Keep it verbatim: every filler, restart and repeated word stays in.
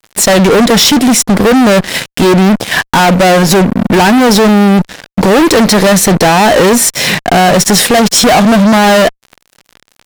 die unterschiedlichsten Gründe geben, aber solange so ein Grundinteresse da ist, äh, ist es vielleicht hier auch nochmal